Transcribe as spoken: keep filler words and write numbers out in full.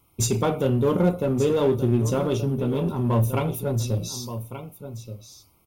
El Principat d'Andorra també la utilitzava juntament amb el franc francès.